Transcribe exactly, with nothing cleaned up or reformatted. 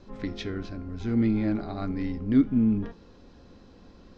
features, and we're zooming in on the Newton